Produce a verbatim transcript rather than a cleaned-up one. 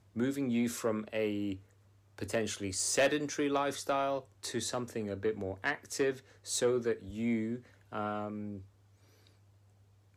moving you from a potentially sedentary lifestyle to something a bit more active, so that you um,